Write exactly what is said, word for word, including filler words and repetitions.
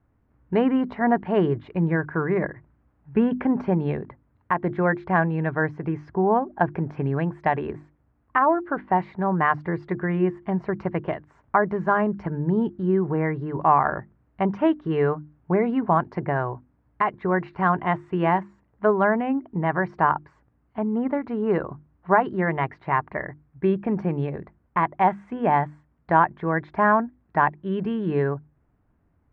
Maybe turn a page in your career. Be continued at the Georgetown University School of Continuing Studies. Our professional master's degrees and certificates are designed to meet you where you are and take you where you want to go. At Georgetown S C S, the learning never stops, and neither do you. Write your next chapter. Be continued at s c s dot georgetown dot e d u